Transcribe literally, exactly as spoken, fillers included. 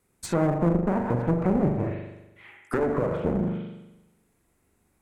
So for the practice, what can we get? Great questions.